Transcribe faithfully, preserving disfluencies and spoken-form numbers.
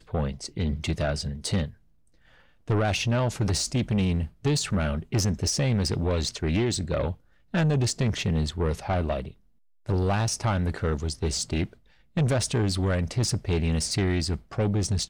points in two thousand ten. The rationale for the steepening this round isn't the same as it was three years ago, and the distinction is worth highlighting. The last time the curve was this steep, investors were anticipating a series of pro-business